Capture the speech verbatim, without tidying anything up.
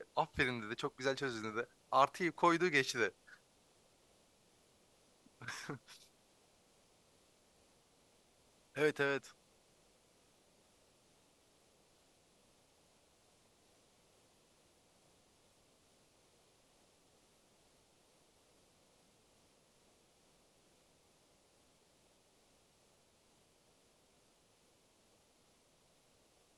Aferin dedi. Çok güzel çözdün dedi. Artıyı koydu geçti. Evet, evet.